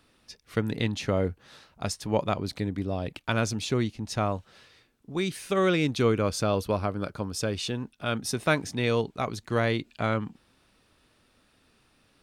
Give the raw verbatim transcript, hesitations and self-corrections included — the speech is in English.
from the intro as to what that was going to be like. And as I'm sure you can tell, we thoroughly enjoyed ourselves while having that conversation. Um, so thanks, Neil. That was great. Um,